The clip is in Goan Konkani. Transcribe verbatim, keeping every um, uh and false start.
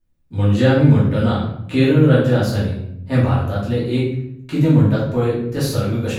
म्हणजे आमी म्हणटना, केरळ राज्य आसा न्ही, हें भारतांतलें एक, कितें म्हणटात पळय, तें सर्ग कशें.